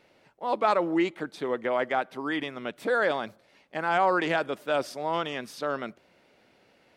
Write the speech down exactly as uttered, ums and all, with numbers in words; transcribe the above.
Well, about a week or two ago, I got to reading the material, and, and I already had the Thessalonian sermon.